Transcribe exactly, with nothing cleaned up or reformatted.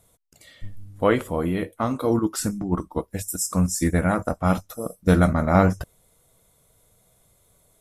Fojfoje ankaŭ Luksemburgo estas konsiderata parto de la malaltaj Alpoj.